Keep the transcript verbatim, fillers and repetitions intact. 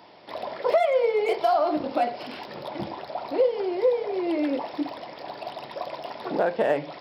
It's all over the place. Okay,